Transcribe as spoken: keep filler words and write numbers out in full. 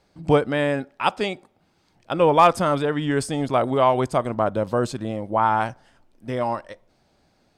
But, man, I think I know a lot of times every year it seems like we're always talking about diversity and why they aren't